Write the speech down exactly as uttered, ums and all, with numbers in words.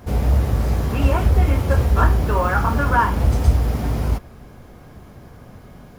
The exit is the front door on the right.